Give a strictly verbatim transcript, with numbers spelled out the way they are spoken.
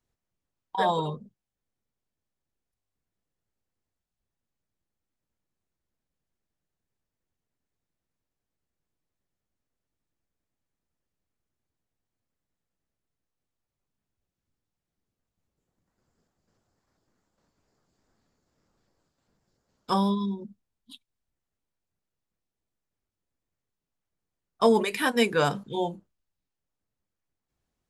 对，哦，哦，哦，我没看那个，哦，